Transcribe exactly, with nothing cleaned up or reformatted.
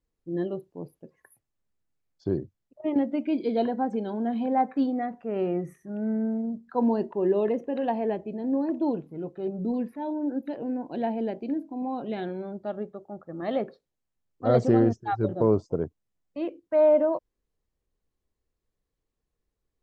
En los postres. Sí. Imagínate que ella le fascina una gelatina que es mm, como de colores, pero la gelatina no es dulce. Lo que endulza un- uno- la gelatina es como le dan un tarrito con crema de leche. Con Ah, leche sí, viste condensada, ese perdón. postre. Sí, pero